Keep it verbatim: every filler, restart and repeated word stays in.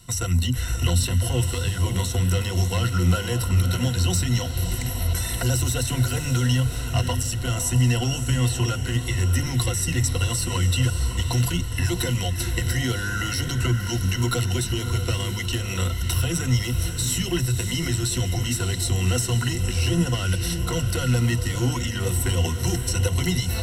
Samedi, l'ancien prof évoque dans son dernier ouvrage le mal-être notamment des enseignants. L'association Graines de Liens a participé à un séminaire européen sur la paix et la démocratie. L'expérience sera utile, y compris localement. Et puis le jeu de club du Bocage-Bressuire prépare un week-end très animé sur les tatamis, mais aussi en coulisses avec son assemblée générale. Quant à la météo, il va faire beau cet après-midi.